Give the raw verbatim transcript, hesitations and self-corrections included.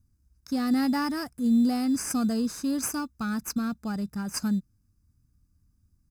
Canada र England सधैँ शीर्ष पाँचमा परेका छन्।